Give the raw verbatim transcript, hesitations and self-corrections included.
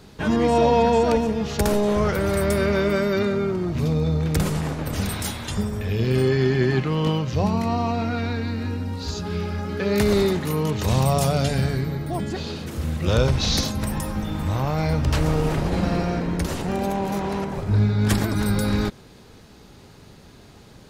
Enemy soldier forever. Edelweiss, Edelweiss, bless my homeland forever.